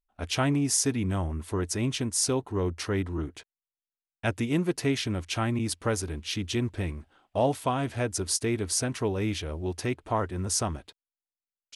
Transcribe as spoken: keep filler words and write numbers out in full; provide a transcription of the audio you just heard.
a Chinese city known for its ancient Silk Road trade route. At the invitation of Chinese President Xi Jinping, all five heads of state of Central Asia will take part in the summit.